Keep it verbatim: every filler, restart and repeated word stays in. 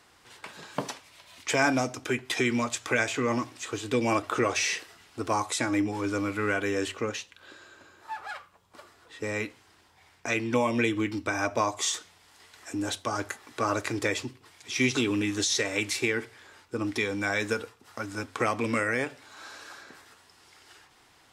Try not to put too much pressure on it because you don't want to crush the box any more than it already is crushed. See, I normally wouldn't buy a box in this bad, bad a condition. It's usually only the sides here that I'm doing now that are the problem area.